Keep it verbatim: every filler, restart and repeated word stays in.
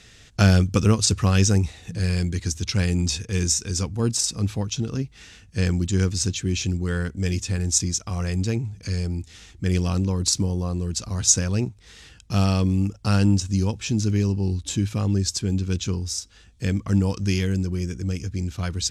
Um, but they're not surprising um, because the trend is is upwards, unfortunately. Um, we do have a situation where many tenancies are ending. Um, many landlords, small landlords, are selling. Um, and the options available to families, to individuals, um, are not there in the way that they might have been five or six